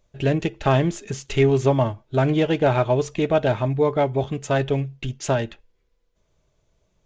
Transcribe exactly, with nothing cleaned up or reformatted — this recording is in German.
Atlantic Times ist Theo Sommer, langjähriger Herausgeber der Hamburger Wochenzeitung Die Zeit.